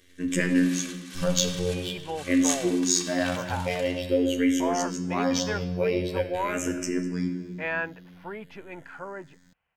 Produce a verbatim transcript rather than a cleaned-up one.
Attendance, principals, and school staff to manage those resources wisely in ways that positively and free to encourage